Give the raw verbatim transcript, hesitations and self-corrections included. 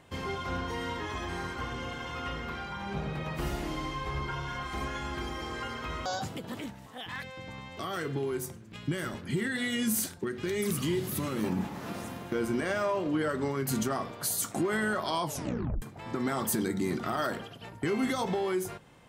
All right, boys. Now, here is where things get fun. Because now we are going to drop square off the mountain again. All right, here we go, boys.